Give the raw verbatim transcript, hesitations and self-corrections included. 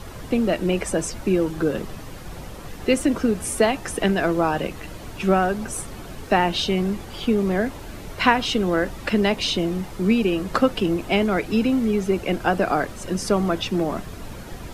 thing that makes us feel good. This includes sex and the erotic, drugs, fashion, humor, passion work, connection, reading, cooking, and or eating, music, and other arts, and so much more.